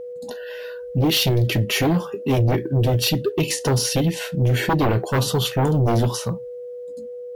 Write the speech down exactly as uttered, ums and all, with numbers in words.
L'échinoculture est de type extensif du fait de la croissance lente des oursins.